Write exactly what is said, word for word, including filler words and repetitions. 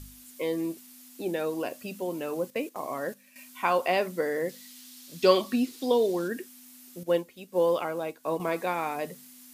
and, you know, let people know what they are. However, don't be floored when people are like, oh my God,